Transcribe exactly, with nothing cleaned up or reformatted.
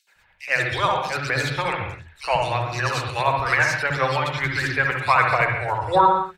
as well as Minnesota. Call Los Angeles Law Firm at seven oh one, two three seven, five five four four